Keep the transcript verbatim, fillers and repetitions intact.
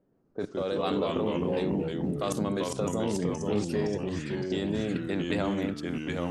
escritório lá no Barulho, aí faz uma meditação, porque ele, ele realmente, ele realmente